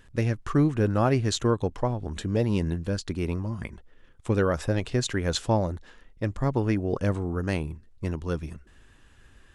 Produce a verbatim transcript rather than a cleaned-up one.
They have proved a knotty historical problem to many in investigating mine, for their authentic history has fallen, and probably will ever remain, in oblivion.